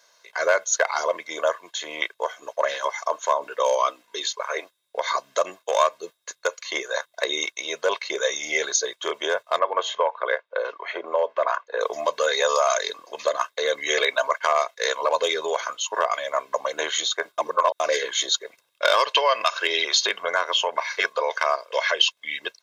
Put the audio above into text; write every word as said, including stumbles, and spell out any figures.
cadaadiska caalamiga runtii wax noqonaya wax unfounded oo aan base lahayn waxa dan oo aad dadkeeda ay iyo dalkeeda ay yeelaysa Ethiopia anaguna sidoo kale wixii noo dana ummadda iyada wadana ayaan yeelayna marka labada iyadu waxaan isku raacnay inaan dhamayno heshiiskan ama dhanaan heshiiskan horta waan akhriyay statement ka soo baxay dalka waxa isku yimid